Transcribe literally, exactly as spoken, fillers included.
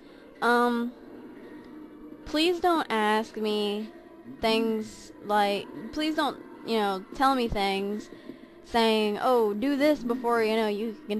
Um, please don't ask me things like, please don't, you know, tell me things saying, oh, do this before, you know, you can